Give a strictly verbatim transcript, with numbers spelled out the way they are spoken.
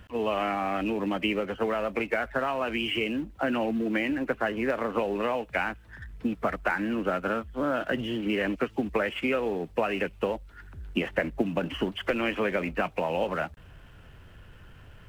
La normativa que s'haurà d'aplicar serà la vigent en el moment en què s'hagi de resoldre el cas i, per tant, nosaltres exigirem que es compleixi el pla director i estem convençuts que no és legalitzable l'obra.